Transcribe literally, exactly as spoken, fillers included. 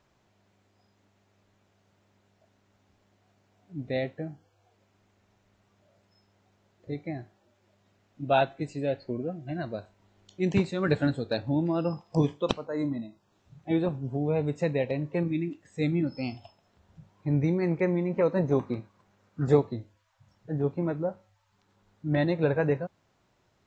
That, ठीक है, बात की चीज़ें छोड़ दो, है ना, बस इन तीन चीज़ों में डिफरेंस होता है। हुम और हुज तो पता ही मीनिंग, अभी जो हु है, विच है, दैट है, इनके मीनिंग सेम ही होते हैं। हिंदी में इनके मीनिंग क्या होते हैं? जो कि, जो कि जो कि मतलब मैंने एक लड़का देखा